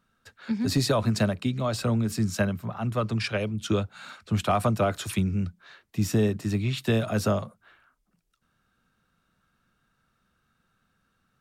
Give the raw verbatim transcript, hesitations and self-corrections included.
Mhm. Das ist ja auch in seiner Gegenäußerung, es ist in seinem Verantwortungsschreiben zur, zum Strafantrag zu finden, diese, diese Geschichte. Also